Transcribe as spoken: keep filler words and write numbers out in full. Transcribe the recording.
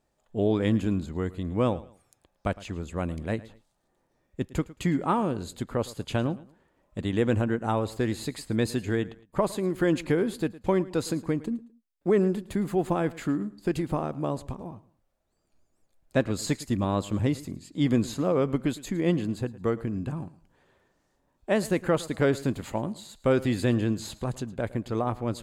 all engines working well, but she was running late. It took two hours to cross the channel. At eleven hundred hours thirty-six, the message read, "Crossing French coast at Point de Saint-Quentin, wind two forty-five true, thirty-five miles per hour." That was sixty miles from Hastings, even slower because two engines had broken down. As they crossed the coast into France, both these engines spluttered back into life once